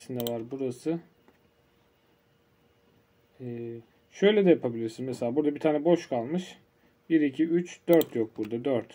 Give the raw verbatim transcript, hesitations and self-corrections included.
içinde var burası. Ee, şöyle de yapabilirsin. Mesela burada bir tane boş kalmış. bir, iki, üç, dört yok burada. dört.